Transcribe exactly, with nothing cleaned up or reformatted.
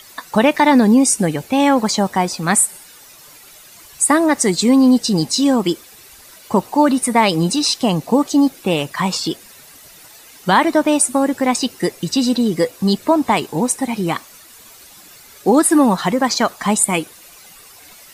これからのニュースの予定をご紹介します。さんがつじゅうににち日曜日、国公立大二次試験後期日程開始。ワールドベースボールクラシックいち次リーグ日本対オーストラリア。大相撲春場所開催。